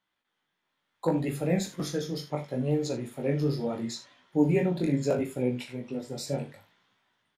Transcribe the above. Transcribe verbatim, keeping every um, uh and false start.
Com diferents processos pertanyents a diferents usuaris podien utilitzar diferents regles de cerca.